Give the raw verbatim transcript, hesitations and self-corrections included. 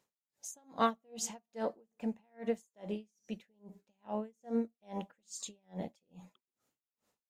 Some authors have dealt with comparative studies between Taoism and Christianity.